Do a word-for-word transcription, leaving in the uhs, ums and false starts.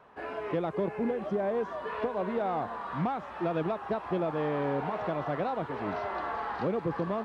que la corpulencia es todavía más la de Black Cat que la de Máscara Sagrada, Jesús. Bueno, pues tomando